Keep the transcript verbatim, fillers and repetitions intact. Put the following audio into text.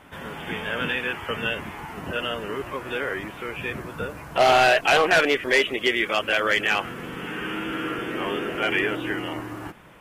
It's being emanated from that antenna on the roof over there. Are you associated with that? Uh, I don't have any information to give you about that right now. No, is that a yes or no?